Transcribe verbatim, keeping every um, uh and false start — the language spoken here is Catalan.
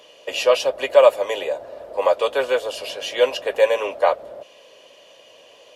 Això s'aplica a la família, com a totes les associacions que tenen un cap.